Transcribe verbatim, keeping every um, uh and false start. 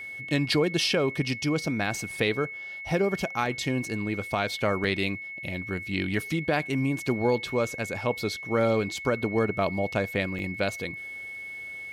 Enjoyed the show, could you do us a massive favor? Head over to iTunes and leave a five-star rating and review. Your feedback, it means the world to us as it helps us grow and spread the word about multifamily investing.